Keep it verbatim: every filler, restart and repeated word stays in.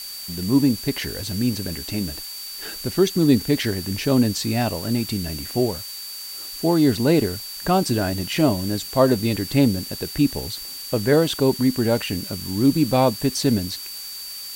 the moving picture as a means of entertainment. The first moving picture had been shown in Seattle in eighteen ninety-four. Four years later, Considine had shown, as part of the entertainment at the People's, a Veriscope reproduction of Ruby Bob Fitzsimmons'